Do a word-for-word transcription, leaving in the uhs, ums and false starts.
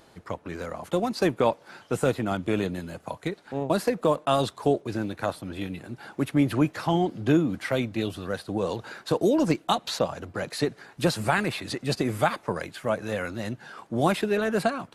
properly thereafter. Once they've got the thirty-nine billion in their pocket, mm. once they've got us caught within the customs union, which means we can't do trade deals with the rest of the world, so all of the upside of Brexit just vanishes. It just evaporates right there and then. Why should they let us out?